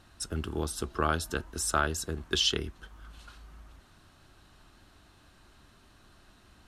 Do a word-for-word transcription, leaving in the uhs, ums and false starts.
and was surprised at the size and the shape.